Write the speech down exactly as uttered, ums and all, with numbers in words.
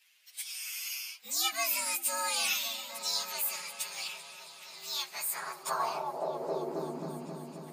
Небо золотое, небо золотое, небо золотое.